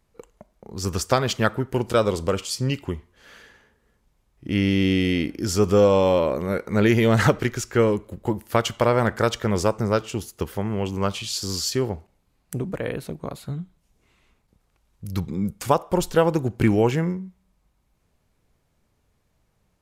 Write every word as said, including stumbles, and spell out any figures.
за да станеш някой, първо трябва да разбереш, че си никой. И за да, нали, има една приказка, това, че правя на крачка назад, не значи, че отстъпвам, може да значи, че се засилва. Добре, съгласен. Това просто трябва да го приложим